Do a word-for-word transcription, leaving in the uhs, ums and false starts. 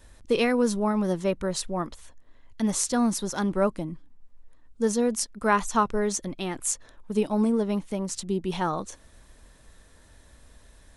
The air was warm with a vaporous warmth, and the stillness was unbroken. Lizards, grasshoppers, and ants were the only living things to be beheld.